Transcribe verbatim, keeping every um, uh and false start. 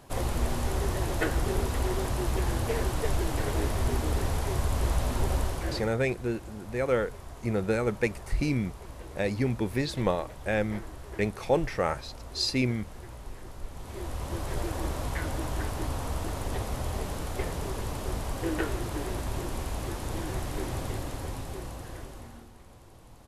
And I think the the other, you know, the other big team, uh, Jumbo-Visma, um, in contrast, seem